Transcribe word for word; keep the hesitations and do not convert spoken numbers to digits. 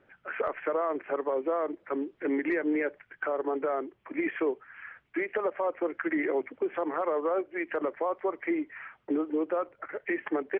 افسران، سربازان، ملي امنیت کارمندان، پولیسو دوی تلفات ورکړي او تاسو هم هر ورځ دوی تلفات ورکړي. نو دا هیڅ منطق